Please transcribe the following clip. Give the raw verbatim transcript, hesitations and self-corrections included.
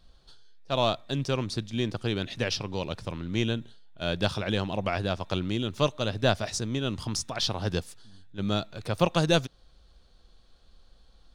ترى انتر مسجلين تقريبا إحدى عشر جول اكثر من ميلان، داخل عليهم اربع اهداف اقل ميلان، فرق الاهداف احسن ميلان ب خمسة عشر هدف. لما كفرق اهداف